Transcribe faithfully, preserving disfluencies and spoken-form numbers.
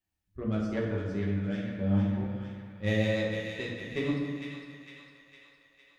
Diplomazia brasileira, então, é, te- temos